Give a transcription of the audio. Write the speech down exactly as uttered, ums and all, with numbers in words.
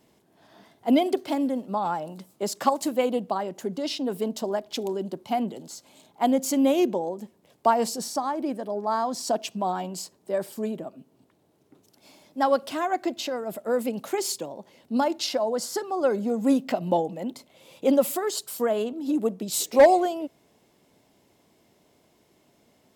An independent mind is cultivated by a tradition of intellectual independence, and it's enabled by a society that allows such minds their freedom. Now, a caricature of Irving Kristol might show a similar eureka moment. In the first frame, he would be strolling